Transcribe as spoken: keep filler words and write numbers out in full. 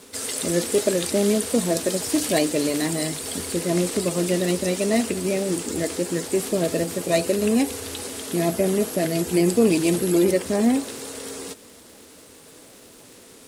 और इसके पलटते हमें इसको हर तरफ से फ्राई कर लेना है। अच्छे से हमें इसको बहुत ज़्यादा नहीं फ्राई करना है, फिर भी हम लटके पलटके इसको हर तरफ से फ्राई कर लेंगे। यहाँ पे हमने फ्लेम को मीडियम टू लो ही रखा है।